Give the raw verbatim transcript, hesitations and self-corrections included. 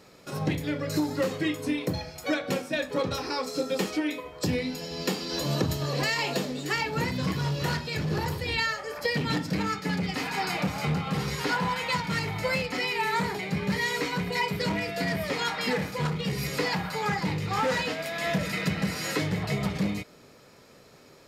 Speak lyrical graffiti, represent from the house to the street, G. Hey, hey, where's all the fucking pussy at? There's too much cock on this thing. I wanna get my free beer, and I want guys somebody's gonna swap me a fucking stiff for it, alright?